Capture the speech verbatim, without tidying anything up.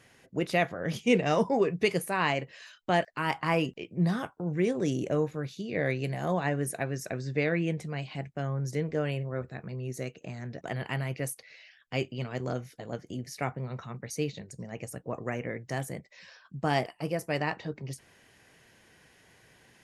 whichever, you know, would pick a side. But I, I, not really over here, you know, I was, I was, I was very into my headphones, didn't go anywhere without my music. And, and, and I just, I, you know, I love, I love eavesdropping on conversations. I mean, I guess like what writer doesn't, but I guess by that token, just